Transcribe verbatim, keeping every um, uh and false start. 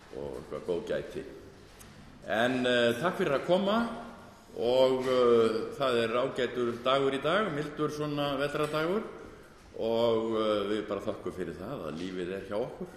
og eitthvað góð gæti. En uh, takk fyrir að koma og uh, það er ágætur dagur í dag, mildur svona vetrardagur og uh, við bara þakkum fyrir það að lífið er hjá okkur